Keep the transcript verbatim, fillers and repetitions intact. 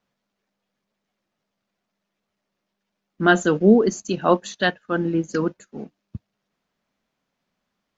Maseru ist die Hauptstadt von Lesotho.